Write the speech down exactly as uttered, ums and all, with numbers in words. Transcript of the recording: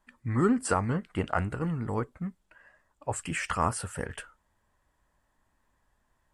Müll sammeln, den anderen Leuten auf die Straße fällt.